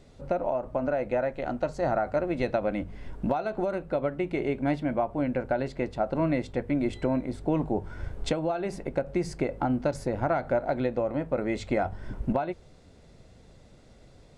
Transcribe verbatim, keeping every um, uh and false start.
और पंद्रह ग्यारह के अंतर से हराकर विजेता बनी। बालक वर्ग कबड्डी के एक मैच में बापू इंटर कॉलेज के छात्रों ने स्टेपिंग स्टोन स्कूल को चौवालीस इकतीस के अंतर से हराकर अगले दौर में प्रवेश किया। बालिका